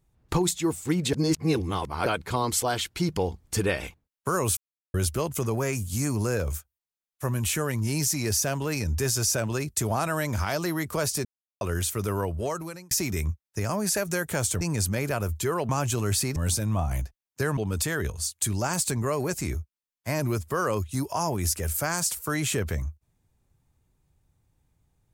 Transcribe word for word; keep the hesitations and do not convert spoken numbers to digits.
Post your free job at nilnava dot com slash people today. Burrow's is built for the way you live. From ensuring easy assembly and disassembly to honoring highly requested colors for their award-winning seating, they always have their custom is made out of durable modular seaters in mind. Thermal materials to last and grow with you. And with Burrow, you always get fast, free shipping.